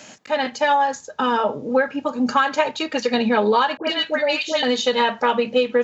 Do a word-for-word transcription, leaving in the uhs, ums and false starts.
kind of tell us uh, where people can contact you? Because they're going to hear a lot of good information, and they should have probably papers